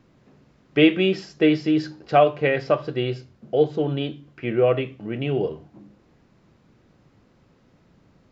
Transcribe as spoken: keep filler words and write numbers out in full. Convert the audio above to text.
Baby Stacey's childcare subsidies also need periodic renewal